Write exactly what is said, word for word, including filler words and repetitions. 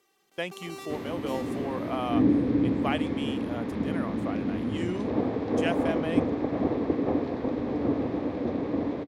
Thank you for Millville for uh, inviting me uh, to dinner on Friday night. You, Jeff Emig,